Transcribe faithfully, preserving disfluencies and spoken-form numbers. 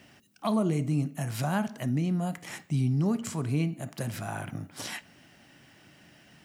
allerlei dingen ervaart en meemaakt die je nooit voorheen hebt ervaren.